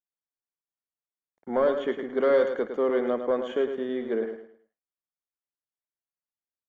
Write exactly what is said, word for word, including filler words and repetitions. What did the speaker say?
Мальчик играет, который на планшете игры.